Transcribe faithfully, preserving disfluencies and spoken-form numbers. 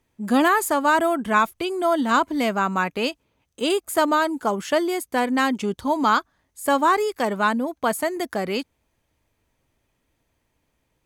ઘણા સવારો ડ્રાફ્ટિંગનો લાભ લેવા માટે એકસમાન કૌશલ્ય સ્તરના જૂથોમાં સવારી કરવાનું પસંદ કરે.